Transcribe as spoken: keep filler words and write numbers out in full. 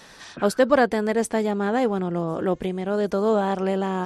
A usted por atender esta llamada y bueno, lo, lo primero de todo, darle la,